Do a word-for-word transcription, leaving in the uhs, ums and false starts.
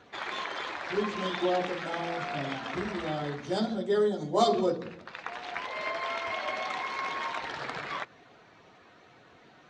Please make welcome now uh, to uh, Janet McGarry and Wildwood.